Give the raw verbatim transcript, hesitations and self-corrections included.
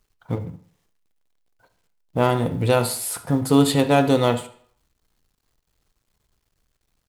Hı. Yani biraz sıkıntılı şeyler döner.